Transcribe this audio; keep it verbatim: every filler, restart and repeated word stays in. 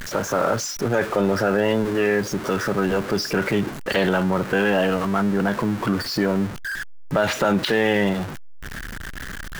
pasadas, o sea, con los Avengers y todo ese rollo, pues creo que eh, la muerte de Iron Man dio una conclusión bastante